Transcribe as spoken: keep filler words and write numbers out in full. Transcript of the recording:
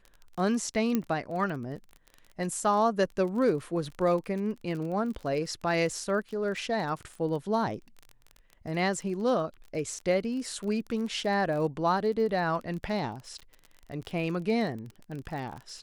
unstained by ornament, and saw that the roof was broken in one place by a circular shaft full of light. And as he looked, a steady, sweeping shadow blotted it out and passed, and came again and passed.